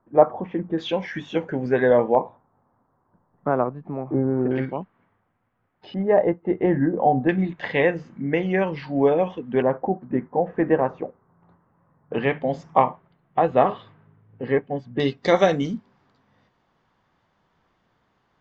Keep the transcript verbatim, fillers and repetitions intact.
La prochaine question, je suis sûr que vous allez la voir. Alors, dites-moi, c'était Euh, quoi? qui a été élu en deux mille treize meilleur joueur de la Coupe des Confédérations? Réponse A, Hazard. Réponse B, Cavani.